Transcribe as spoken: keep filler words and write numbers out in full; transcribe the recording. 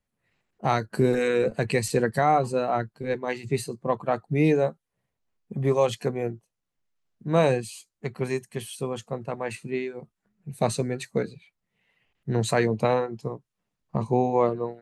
Há que aquecer a casa, há que é mais difícil de procurar comida, biologicamente. Mas acredito que as pessoas, quando está mais frio, façam menos coisas. Não saiam tanto à rua, não,